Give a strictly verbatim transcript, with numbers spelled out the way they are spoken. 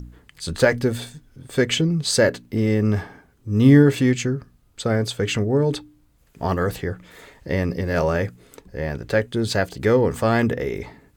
It's detective fiction set in near future science fiction world on Earth here and in L A. And detectives have to go and find a